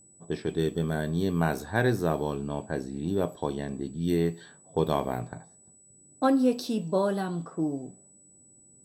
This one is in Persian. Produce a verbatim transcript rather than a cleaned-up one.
شده به معنی مظهر زوال ناپذیری و پایندگی خداوند هست. آن یکی بالم کو